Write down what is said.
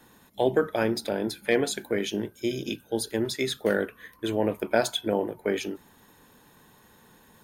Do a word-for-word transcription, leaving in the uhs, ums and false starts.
Albert Einstein's famous equation E equals mc squared is one of the best known equations.